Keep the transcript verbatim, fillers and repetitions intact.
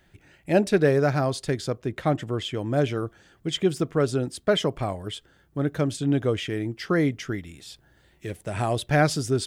And today, the House takes up the controversial measure, which gives the president special powers when it comes to negotiating trade treaties. If the House passes this